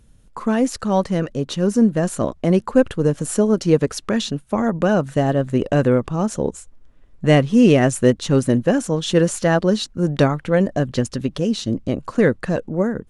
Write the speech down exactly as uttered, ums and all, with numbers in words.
Christ called him a chosen vessel and equipped with a facility of expression far above that of the other apostles, that he, as the chosen vessel, should establish the doctrine of justification in clear-cut words.